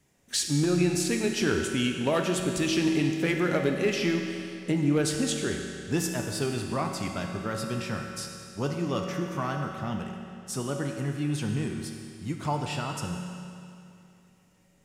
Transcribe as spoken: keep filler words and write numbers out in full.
million signatures, the largest petition in favor of an issue in U S history. This episode is brought to you by Progressive Insurance. Whether you love true crime or comedy, celebrity interviews or news, you call the shots on